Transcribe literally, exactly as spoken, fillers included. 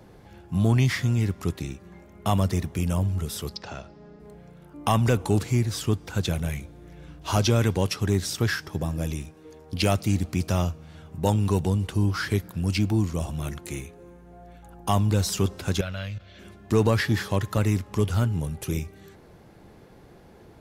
মণি সিংয়ের প্রতি আমাদের বিনম্র শ্রদ্ধা। আমরা গভীর শ্রদ্ধা জানাই হাজার বছরের শ্রেষ্ঠ বাঙালি জাতির পিতা বঙ্গবন্ধু শেখ মুজিবুর রহমানকে। আমরা শ্রদ্ধা জানাই প্রবাসী সরকারের প্রধানমন্ত্রী